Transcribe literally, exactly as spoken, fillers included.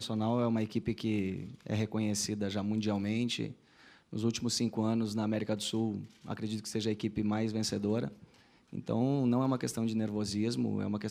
Nacional é uma equipe que é reconhecida já mundialmente. Nos últimos cinco anos, na América do Sul, acredito que seja a equipe mais vencedora. Então, não é uma questão de nervosismo, é uma questão